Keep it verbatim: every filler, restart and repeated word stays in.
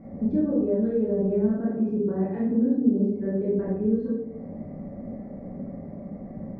Dicho gobierno llegarían a participar algunos ministros del Partido Socialista.